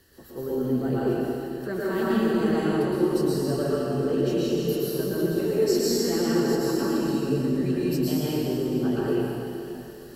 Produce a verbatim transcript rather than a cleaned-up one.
Fully invited from finding out tools and developing relationships with them to various sounds of community and dreams and